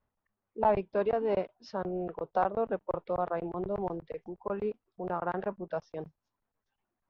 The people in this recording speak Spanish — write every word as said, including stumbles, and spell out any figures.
La victoria de San Gotardo reportó a Raimondo Montecuccoli una gran reputación.